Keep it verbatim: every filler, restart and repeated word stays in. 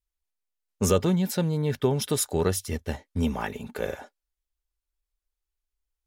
Зато нет сомнений в том, что скорость эта не маленькая.